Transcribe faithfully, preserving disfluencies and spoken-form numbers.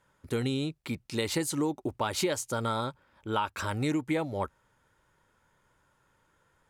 कोंकणी कितलेशेच लोक उपाशी आसतना लाखांनी रुपया मोट्